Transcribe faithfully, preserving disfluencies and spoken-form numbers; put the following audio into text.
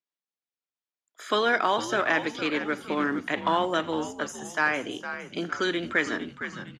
Fuller also advocated reform at all levels of society, including prison.